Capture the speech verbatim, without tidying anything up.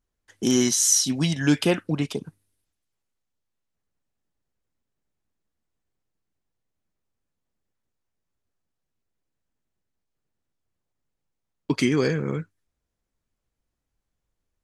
Et si oui, lequel ou lesquels? Ok, ouais, ouais, ouais.